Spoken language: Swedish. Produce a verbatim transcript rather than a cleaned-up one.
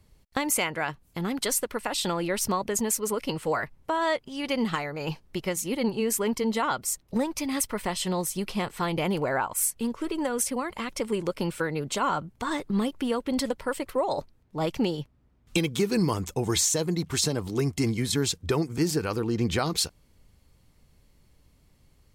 I'm Sandra, and I'm just the professional your small business was looking for. But you didn't hire me because you didn't use LinkedIn Jobs. LinkedIn has professionals you can't find anywhere else, including those who aren't actively looking for a new job, but might be open to the perfect role, like me. In a given month, over seventy percent of LinkedIn users don't visit other leading job sites.